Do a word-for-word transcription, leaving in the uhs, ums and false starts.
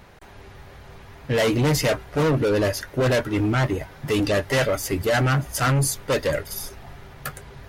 La iglesia pueblo de la escuela primaria de Inglaterra se llama Saint Peter's.